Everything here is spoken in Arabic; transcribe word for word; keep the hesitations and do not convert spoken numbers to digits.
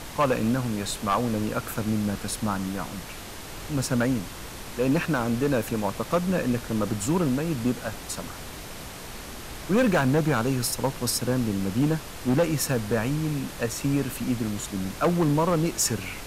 قال إنهم يسمعونني أكثر مما تسمعني يا عمر. هم سامعين، لأن إحنا عندنا في معتقدنا إنك لما بتزور الميت بيبقى سمع. ويرجع النبي عليه الصلاة والسلام للمدينة ويلاقي سبعين أسير في إيد المسلمين. أول مرة نأسر